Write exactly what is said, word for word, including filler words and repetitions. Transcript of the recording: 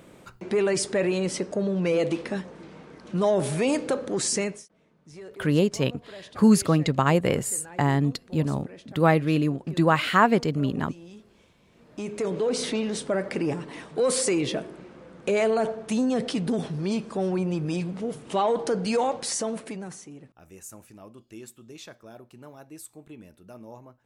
Pela experiência como médica, ninety percent creating, who's going to buy this? And, you know, do I really, do I have it in me now? E tenho dois filhos para criar. Ou seja, ela tinha que dormir com o inimigo por falta de opção financeira. A versão final do texto deixa claro que não há descumprimento da norma